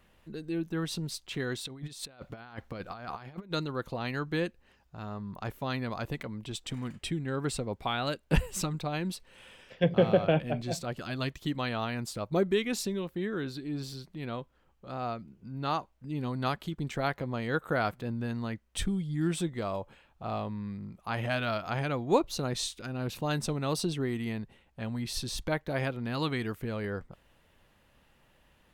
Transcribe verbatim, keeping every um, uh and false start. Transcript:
There, there were some chairs, so we just sat back. But I, I haven't done the recliner bit. Um, I find I think I'm just too too nervous of a pilot sometimes, uh, and just I, I like to keep my eye on stuff. My biggest single fear is is you know uh, not you know not keeping track of my aircraft. And then like two years ago, um, I had a I had a whoops, and I and I was flying someone else's Radian, and we suspect I had an elevator failure.